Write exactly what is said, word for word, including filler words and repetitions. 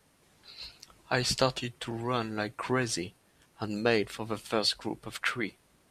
I started to run like crazy, and made for the first group of three.